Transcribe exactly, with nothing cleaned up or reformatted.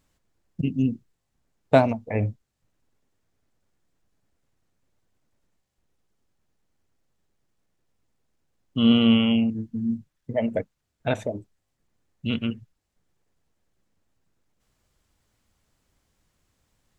م- م. فاهمك، ايوه. م- فهمتك. انا فهمت. م- م.